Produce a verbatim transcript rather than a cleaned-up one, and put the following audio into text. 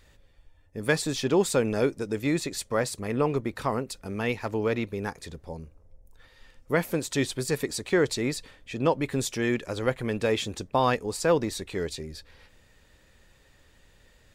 Investors should also note that the views expressed may longer be current and may have already been acted upon. Reference to specific securities should not be construed as a recommendation to buy or sell these securities.